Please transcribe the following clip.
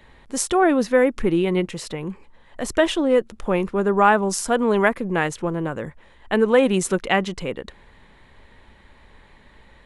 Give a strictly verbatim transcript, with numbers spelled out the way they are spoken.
The story was very pretty and interesting, especially at the point where the rivals suddenly recognized one another, and the ladies looked agitated.